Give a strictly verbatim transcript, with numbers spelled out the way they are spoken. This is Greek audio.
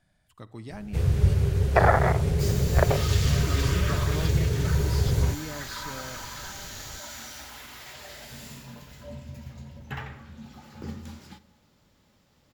Του Κακογιάννη